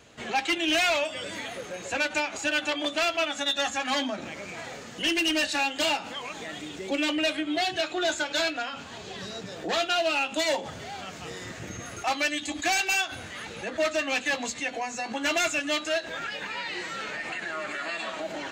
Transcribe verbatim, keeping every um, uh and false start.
Lakini leo Senata Senata Mudhama na Senata Hassan Omar, mimi nimeshangaa. Kuna mlevi mmoja kule Sagana, wana wango amenitukana. Nipote niwekee msikia kwanza, mnyamaze nyote.